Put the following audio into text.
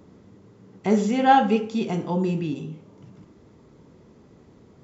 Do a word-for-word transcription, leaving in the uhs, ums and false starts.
Ezerra Vichy and Obimin